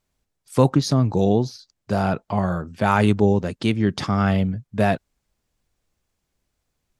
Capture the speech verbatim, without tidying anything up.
focus on goals that are valuable, that give your time, that